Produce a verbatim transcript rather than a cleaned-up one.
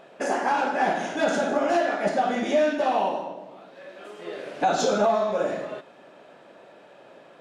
Sacarte de ese problema que está viviendo. A su nombre.